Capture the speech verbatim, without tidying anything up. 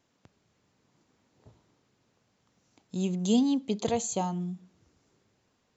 евгений петросян